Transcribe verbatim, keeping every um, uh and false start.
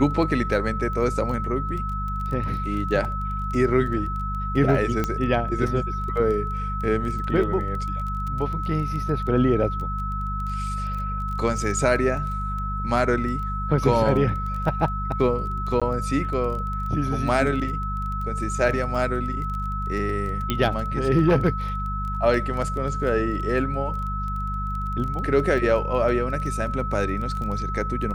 grupo que literalmente todos estamos en rugby. Sí. Y ya. Y rugby. Y ya, rugby. Ese, y ya. Ese es mi círculo de, eh, mi círculo de universidad. ¿Vos con quién hiciste escuela de liderazgo? Con Cesárea, Maroli. Con Cesárea. Con, con, con, sí, con, sí, sí, con sí, Maroli. Sí. Con Cesárea, Maroli. Eh, y ya. Man, eh, ya. A ver, ¿qué más conozco de ahí? Elmo. ¿Elmo? Creo que había, había una que estaba en plan padrinos como cerca tuyo, ¿no?